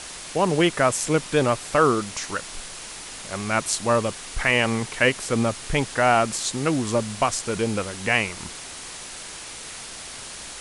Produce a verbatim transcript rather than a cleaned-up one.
One week I slipped in a third trip, and that's where the pancakes and the pink-eyed snoozer busted into the game.